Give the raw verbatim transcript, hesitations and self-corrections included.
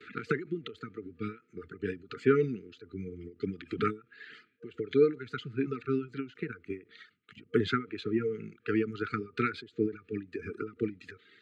¿Hasta qué punto está preocupada la propia Diputación, o usted como, como diputada, pues por todo lo que está sucediendo alrededor del euskera, que yo pensaba que, sabían, que habíamos dejado atrás esto de la, politi la politización?